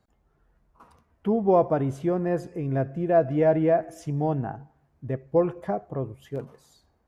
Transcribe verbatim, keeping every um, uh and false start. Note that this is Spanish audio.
Tuvo apariciones en la tira diaria "Simona", de Polka Producciones.